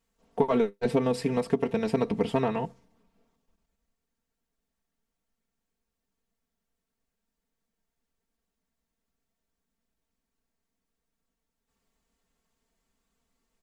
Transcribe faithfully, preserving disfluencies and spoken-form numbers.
cuáles son los signos que pertenecen a tu persona, ¿no?